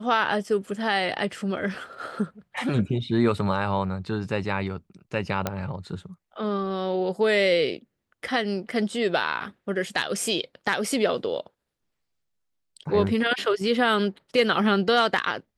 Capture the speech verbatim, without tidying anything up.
话就不太爱出门。那你平时有什么爱好呢？就是在家有在家的爱好是什么？嗯、呃我会看看剧吧，或者是打游戏，打游戏比较多。打游戏。我平常手机上、电脑上都要打，